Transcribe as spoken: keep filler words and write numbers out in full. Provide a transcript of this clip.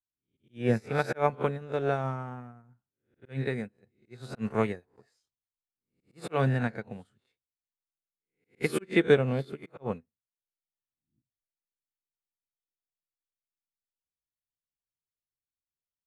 Y encima se van poniendo la, los ingredientes. Y eso se enrolla después. Y eso lo venden acá como sushi. Es sushi, pero no es sushi japonés.